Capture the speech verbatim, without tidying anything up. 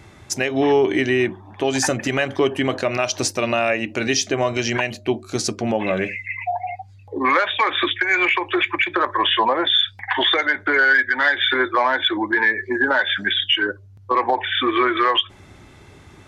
с него или този сантимент, който има към нашата страна и предишните му ангажименти тук са помогнали? Лесно е с Тини, защото е изключителен професионалист. Последните единайсет-дванайсет години, единайсет мисля, че работи с за израелската